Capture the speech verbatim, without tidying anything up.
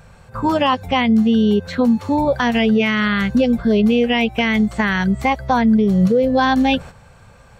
คู่รักกันดีชมพู่อารยายังเผยในรายการสามแซ่บตอนหนึ่งด้วยว่าไม่